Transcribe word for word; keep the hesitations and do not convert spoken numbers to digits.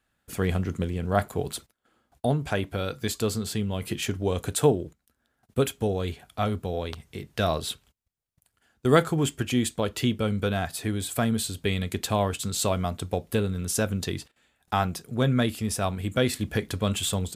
three hundred million records. On paper, this doesn't seem like it should work at all. But boy, oh boy, it does. The record was produced by T-Bone Burnett, who was famous as being a guitarist and sideman to Bob Dylan in the seventies. And when making this album, he basically picked a bunch of songs